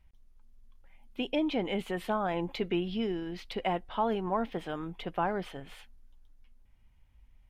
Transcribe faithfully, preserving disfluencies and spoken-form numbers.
The engine is designed to be used to add polymorphism to viruses.